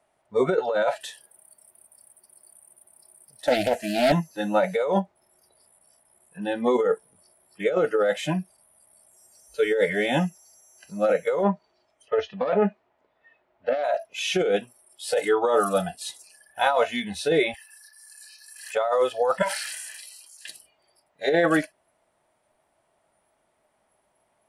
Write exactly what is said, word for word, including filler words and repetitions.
move it left until you hit the end, then let go, and then move it the other direction until you're at your end, and let it go, push the button. That should set your rudder limits. Now, as you can see, gyro is working. Every